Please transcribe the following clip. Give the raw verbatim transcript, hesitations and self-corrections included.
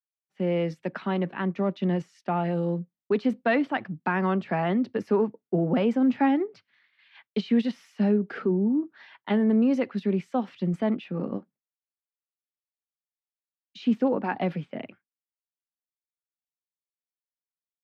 is the kind of androgynous style, which is both like bang on trend, but sort of always on trend. She was just so cool. And then the music was really soft and sensual. She thought about everything.